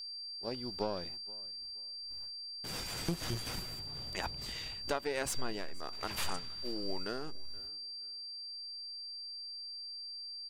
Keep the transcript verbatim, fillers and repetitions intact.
Why you boy? Okay. Ja, da wir erstmal ja immer anfangen ohne